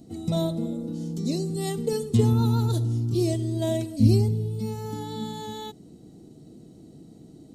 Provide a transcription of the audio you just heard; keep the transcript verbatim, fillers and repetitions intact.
Mặc nhưng em đừng cho hiền lành hiền